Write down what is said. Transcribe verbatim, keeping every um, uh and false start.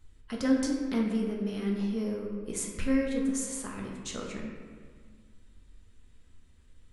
I don't envy the man who is superior to the society of children.